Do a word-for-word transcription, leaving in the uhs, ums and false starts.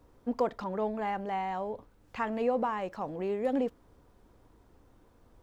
กฎของโรงแรมแล้วทางนโยบายของเรื่อง